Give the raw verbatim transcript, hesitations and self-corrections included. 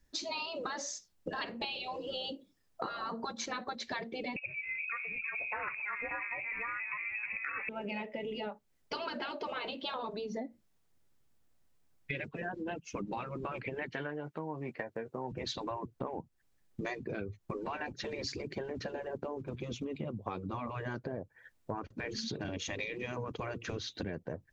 कुछ नहीं, बस घर पे यूं ही आ, कुछ ना कुछ करती रहती वगैरह कर लिया। तुम बताओ तुम्हारी क्या हॉबीज है? मेरे को यार मैं फुटबॉल फुटबॉल खेलने चला जाता हूँ। अभी क्या करता हूँ कि सुबह उठता हूँ, मैं फुटबॉल एक्चुअली इसलिए खेलने चला जाता हूँ क्योंकि उसमें क्या भाग दौड़ हो जाता है और फिर शरीर जो है वो थोड़ा चुस्त रहता है।